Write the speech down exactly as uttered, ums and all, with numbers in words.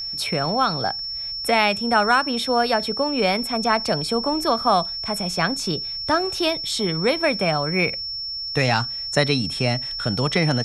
全忘了。在听到 Robbie 说要去公园参加整修工作后，他才想起当天是 Riverdale 日。对呀，在这一天，很多镇上的